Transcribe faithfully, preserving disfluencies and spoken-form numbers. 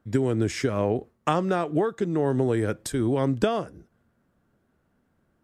doing the show. I'm not working normally at two. I'm done.